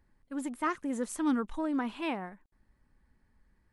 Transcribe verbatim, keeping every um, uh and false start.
It was exactly as if someone were pulling my hair.